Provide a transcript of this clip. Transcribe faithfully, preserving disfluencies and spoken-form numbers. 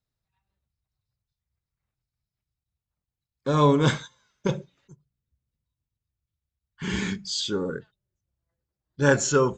Oh no. Sure. That's so